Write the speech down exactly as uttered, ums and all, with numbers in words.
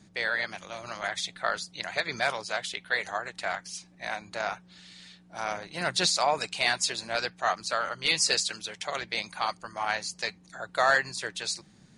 barium and aluminum actually cause, you know, heavy metals actually create heart attacks. And, uh, uh, you know, just all the cancers and other problems. Our immune systems are totally being compromised. The, our gardens are just